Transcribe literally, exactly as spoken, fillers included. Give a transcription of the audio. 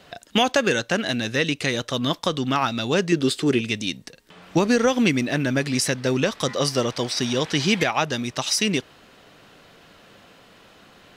معتبرة أن ذلك يتناقض مع مواد الدستور الجديد. وبالرغم من أن مجلس الدولة قد أصدر توصياته بعدم تحصين